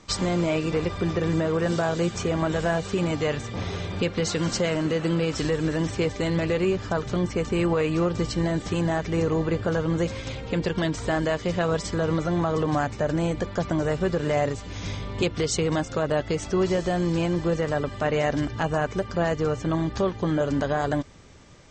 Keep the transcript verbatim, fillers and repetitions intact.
Näme gidelik bildirilmegi bilen bagly temalara sin ederiz. Gepleşigiň çäginde dinleýijilerimiziň seslenmeleri, halkyň sesi we ýurt içinden sin adly rubrikalarymyzy hem Türkmenistandaky habarçylarymyzyň maglumatlaryny dikkatiňize hödürläris. Gepleşigi Moskwadaky studiýadan men Gözel alyp barýaryn. Azatlyk radiosynyň tolkunlarynda galyň.